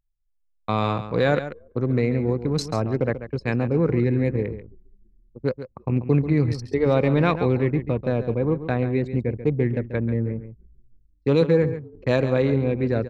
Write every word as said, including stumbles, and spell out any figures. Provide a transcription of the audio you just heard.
हाँ वो यार, वो तो मेन वो कि वो सारे जो करेक्टर्स है ना भाई वो रियल में थे। तो फिर हमको उनकी हिस्ट्री के बारे में ना ऑलरेडी पता है, तो भाई वो टाइम वेस्ट नहीं करते बिल्डअप करने में। चलो फिर, खैर भाई मैं भी जाता